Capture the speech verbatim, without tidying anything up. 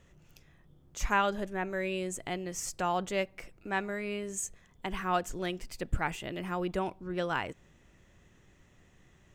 childhood memories and nostalgic memories and how it's linked to depression and how we don't realize.